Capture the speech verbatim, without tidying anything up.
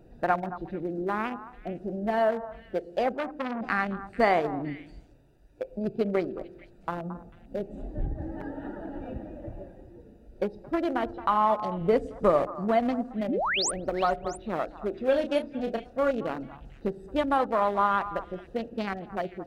But I want you to relax and to know that everything I'm saying, you can read it. Um, it's, it's pretty much all in this book, Women's Ministry in the Local Church, which really gives me the freedom to skim over a lot, but to sink down in places